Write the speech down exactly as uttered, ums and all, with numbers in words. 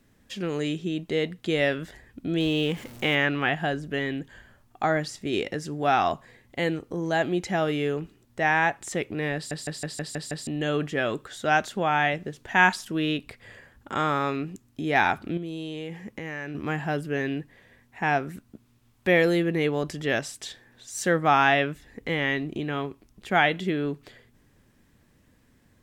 Fortunately, he did give me and my husband R S V as well. And let me tell you, that sickness is no joke. So that's why this past week, um, yeah, me and my husband have barely been able to just survive and, you know, try to